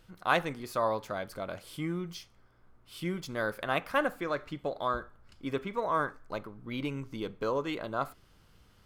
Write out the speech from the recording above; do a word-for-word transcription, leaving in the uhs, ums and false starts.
I think Yssaril Tribe's got a huge, huge nerf, and I kind of feel like people aren't, either people aren't, like, reading the ability enough,